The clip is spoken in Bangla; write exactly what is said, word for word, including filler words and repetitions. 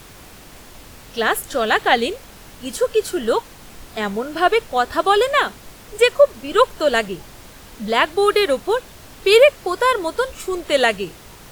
ক্লাস চলাকালীন কিছু কিছু লোক এমনভাবে কথা বলে না যে খুব বিরক্ত লাগে। ব্ল্যাকবোর্ডের ওপর পেরেক পোঁতার মতন শুনতে লাগে।